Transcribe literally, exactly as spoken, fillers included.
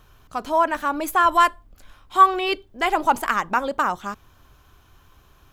ขอโทษนะคะไม่ทราบว่าห้องนี้ได้ทำความสะอาดบ้างหรือเปล่าคะ